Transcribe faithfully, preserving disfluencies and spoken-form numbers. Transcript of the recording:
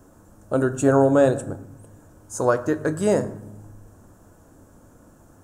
Under General Management, select it again.